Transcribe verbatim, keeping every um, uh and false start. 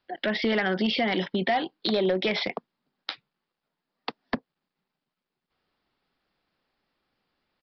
recibe la noticia en el hospital y enloquece.